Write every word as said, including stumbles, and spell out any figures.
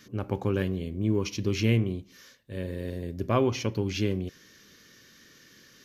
na pokolenie, miłość do ziemi, dbałość o tą ziemię.